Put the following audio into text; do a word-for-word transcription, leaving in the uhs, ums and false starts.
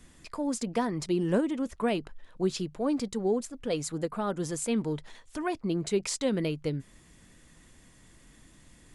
He caused a gun to be loaded with grape, which he pointed towards the place where the crowd was assembled, threatening to exterminate them.